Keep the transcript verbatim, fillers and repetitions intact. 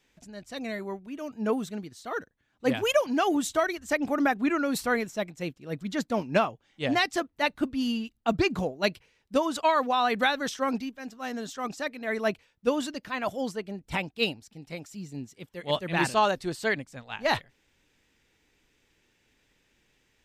in that secondary where we don't know who's going to be the starter. Like, yeah. we don't know who's starting at the second quarterback. We don't know who's starting at the second safety. Like, we just don't know. Yeah. And that's a that could be a big hole. Like, those are, while I'd rather a strong defensive line than a strong secondary, like, those are the kind of holes that can tank games, can tank seasons if they're, well, if they're bad. And we saw that to a certain extent last yeah. year.